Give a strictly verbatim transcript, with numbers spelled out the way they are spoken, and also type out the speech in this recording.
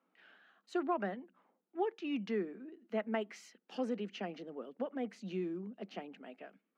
So, Robin, what do you do that makes positive change in the world? What makes you a change maker?